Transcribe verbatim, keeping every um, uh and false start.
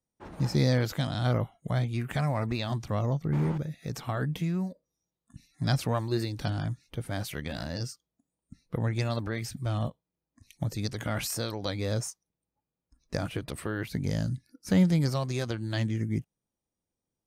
You see there, it's kind of out of whack. You kind of want to be on throttle through here, but it's hard to. And that's where I'm losing time to faster guys. But we're getting on the brakes about once you get the car settled, I guess. Downshift to first again. Same thing as all the other ninety degree.